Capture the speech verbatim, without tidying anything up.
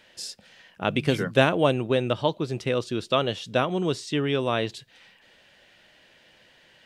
Uh, because sure. that one, when the Hulk was in Tales to Astonish, that one was serialized